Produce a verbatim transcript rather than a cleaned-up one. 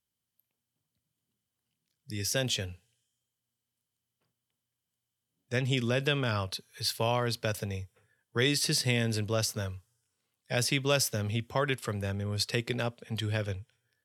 The Ascension. Then he led them out as far as Bethany, raised his hands and blessed them. As he blessed them, he parted from them and was taken up into heaven.